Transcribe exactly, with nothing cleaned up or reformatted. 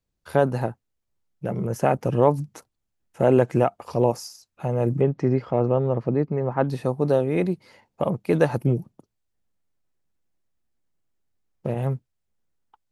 خدها لما ساعة الرفض، فقال لك لا خلاص انا البنت دي خلاص بقى من رفضتني محدش هياخدها غيري، فكده هتموت. فاهم؟